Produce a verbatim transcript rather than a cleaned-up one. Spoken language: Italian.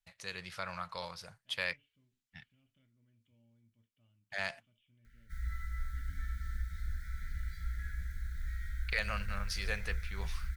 Di fare una cosa, Eh, cioè, questo, eh, questo è un altro argomento importante. eh, Ti faccio un esempio. Vedi eh, da da psicologa io, che non, non si sente più.